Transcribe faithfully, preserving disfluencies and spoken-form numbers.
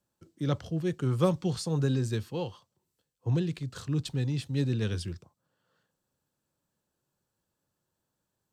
il a prouvé que vingt pour cent des efforts هما اللي كيدخلوا ثمانين بالمية ديال les résultats.